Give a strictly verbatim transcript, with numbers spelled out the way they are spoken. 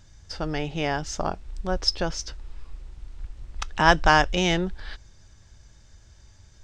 for me here. So let's just add that in.